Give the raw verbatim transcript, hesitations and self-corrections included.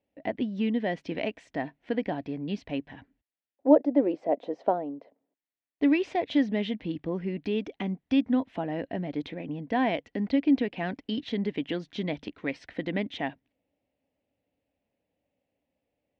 at the University of Exeter for the Guardian newspaper. What did the researchers find? The researchers measured people who did and did not follow a Mediterranean diet and took into account each individual's genetic risk for dementia.